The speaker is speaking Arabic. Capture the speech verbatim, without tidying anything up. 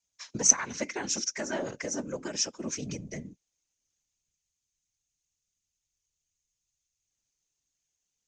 بس على فكرة أنا شُفت كذا كذا بلوجر شكروا فيه جدًا.